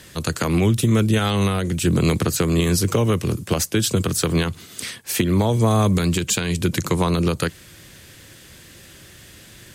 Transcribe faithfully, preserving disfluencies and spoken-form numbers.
taka multimedialna, gdzie będą pracownie językowe, plastyczne, pracownia filmowa, będzie część dedykowana dla takich